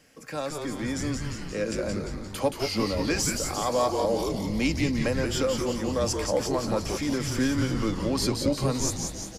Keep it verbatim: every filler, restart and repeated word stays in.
Podcast gewesen. Er ist ein Top-Journalist, aber auch Medienmanager von Jonas Kaufmann, hat viele Filme über große Opernstars